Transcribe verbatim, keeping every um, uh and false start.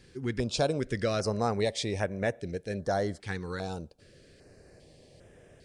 We'd been chatting with the guys online. We actually hadn't met them, but then Dave came around.